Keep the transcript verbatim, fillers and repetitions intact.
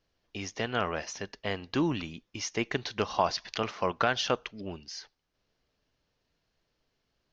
He is then arrested and Dooley is taken to the hospital for gunshot wounds.